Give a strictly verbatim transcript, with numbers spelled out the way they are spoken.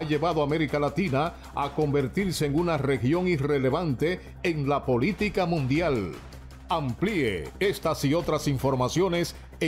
ha llevado a América Latina a convertirse en una región irrelevante en la política mundial. Amplíe estas y otras informaciones en